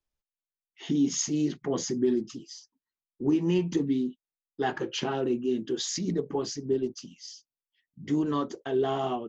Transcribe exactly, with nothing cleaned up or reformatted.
he sees possibilities. We need to be like a child again, to see the possibilities. Do not allow